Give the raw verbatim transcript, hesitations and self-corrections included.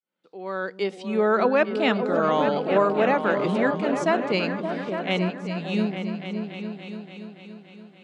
or if you're a webcam girl or whatever, if you're consenting and you